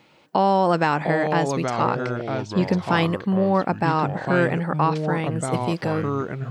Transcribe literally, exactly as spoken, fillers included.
all about her all as we talk. As you can talk. find more about her and her offerings if you go